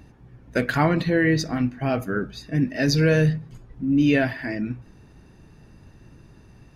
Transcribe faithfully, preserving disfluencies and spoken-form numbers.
The Commentaries on Proverbs, and Ezra Nehemiah.